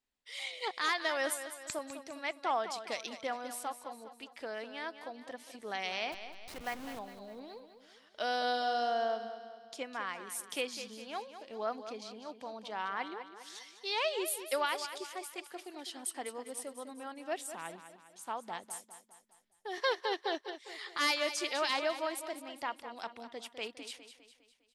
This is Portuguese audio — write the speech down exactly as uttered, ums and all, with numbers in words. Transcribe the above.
Ah, não, eu sou muito metódica. Então eu só como picanha, contra filé, filé mignon. ahn, que mais? Queijinho. Eu amo queijinho, pão de alho. E é isso. Eu acho que faz tempo que eu fui numa churrascaria. Eu vou ver se eu vou no meu aniversário. Saudades. Aí eu, te- eu- aí eu vou experimentar a pon- a ponta de peito e te